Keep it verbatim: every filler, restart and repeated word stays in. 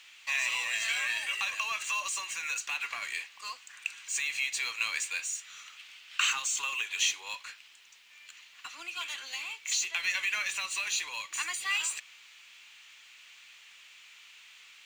Yeah, yeah, yeah. I, oh, I've thought of something that's bad about you. Go. See if you two have noticed this. How slowly does she walk? I've only got little legs. She, have, you, have you noticed how slow she walks? I'm a size